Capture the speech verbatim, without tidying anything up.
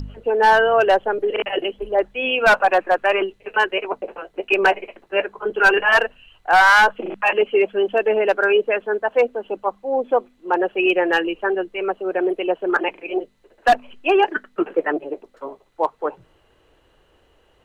funcionado la Asamblea Legislativa para tratar el tema de, bueno, de qué manera poder controlar a fiscales y defensores de la provincia de Santa Fe. Esto se pospuso, van a seguir analizando el tema seguramente la semana que viene. Y hay otros que también se pospuesto.